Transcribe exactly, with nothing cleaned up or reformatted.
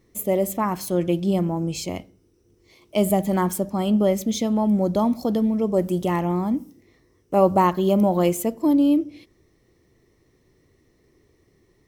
استرس و افسردگی ما میشه. عزت نفس پایین باعث میشه ما مدام خودمون رو با دیگران و با بقیه مقایسه کنیم